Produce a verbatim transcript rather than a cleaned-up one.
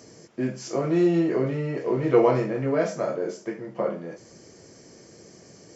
it's only only only the one in N U S lah that's taking part in it